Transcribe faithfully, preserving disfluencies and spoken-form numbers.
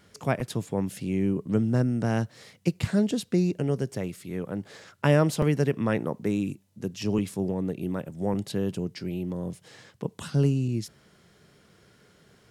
quite a tough one for you. Remember, it can just be another day for you. And I am sorry that it might not be the joyful one that you might have wanted or dream of. But please